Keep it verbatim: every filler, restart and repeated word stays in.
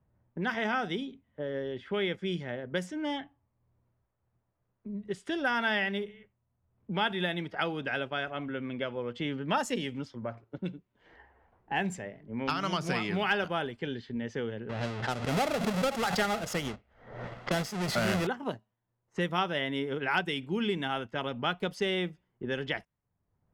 الناحية هذه آه شوية فيها، بس إنه استيل أنا يعني ما أدري لأني متعود على فاير أمبلم من قبل وشي ما سيف نص الباتل أنسى يعني مو أنا ما سيف مو على بالي كلش إني أسوي هالحركة. مرة كنت بطلع كان أسيف كان يشوفني لحظة سيف هذا يعني العادة يقول لي إن هذا ترى باك أب سيف إذا رجعت